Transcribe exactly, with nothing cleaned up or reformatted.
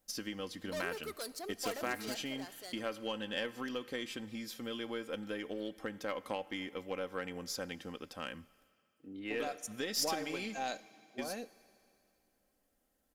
of emails you can imagine. It's a fax machine. He has one in every location he's familiar with, and they all print out a copy of whatever anyone's sending to him at the time. Yeah. Well, this to me that, is. What?